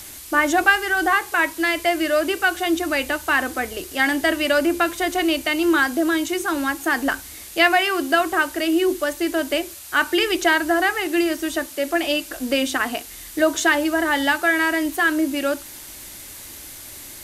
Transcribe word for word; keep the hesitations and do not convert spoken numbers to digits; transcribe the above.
भाजपा विरोधात पाटणा येथे विरोधी पक्षांची बैठक पार पडली। यानंतर विरोधी पक्षाच्या नेत्यांनी माध्यमांशी संवाद साधला। यावेळी उद्धव ठाकरेही उपस्थित होते। आपली विचारधारा वेगळी असू शकते, पण एक देश आहे। लोकशाहीवर हल्ला करणाऱ्यांचा आम्ही विरोध